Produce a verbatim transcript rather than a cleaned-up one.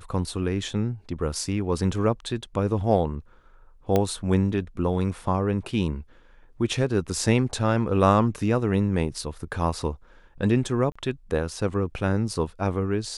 consolation, De Bracy was interrupted by the horn, hoarse-winded, blowing far and keen, which had at the same time alarmed the other inmates of the castle, and interrupted their several plans of avarice